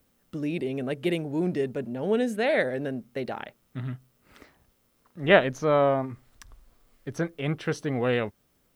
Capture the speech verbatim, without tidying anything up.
bleeding and like getting wounded, but no one is there, and then they die. Mm-hmm. Yeah, it's um, it's an interesting way of